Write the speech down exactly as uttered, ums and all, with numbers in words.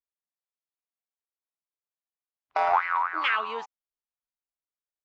Now you